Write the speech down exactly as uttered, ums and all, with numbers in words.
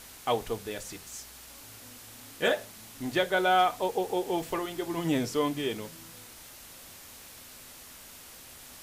out of their seats. Eh? Njagala o o o following bulungi ensonga eno.